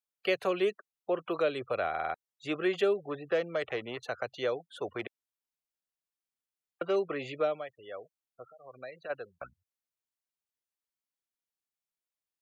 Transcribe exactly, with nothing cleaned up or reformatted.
Catholic पर्तुगालिफोरा जिब्रैजौ गुजिदाइन मायथाइनि साखाथियाव सौफैदों। जिबाजौ ब्रैजिबा मायथाइयाव होखारहरनाय जादोंमोन।